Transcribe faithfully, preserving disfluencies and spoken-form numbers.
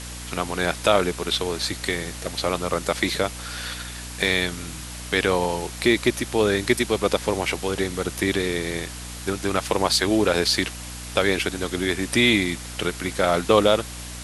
es una moneda estable, por eso vos decís que estamos hablando de renta fija. Em, pero, ¿qué, qué tipo de, ¿en qué tipo de plataforma yo podría invertir eh, de, de una forma segura? Es decir, está bien, yo entiendo que el U S D T replica al dólar,